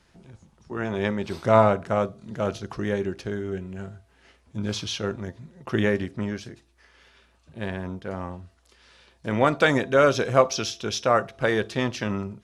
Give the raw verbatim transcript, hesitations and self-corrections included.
if we're in the image of God, God, God's the creator too, and uh, and this is certainly creative music. And um, and one thing it does, it helps us to start to pay attention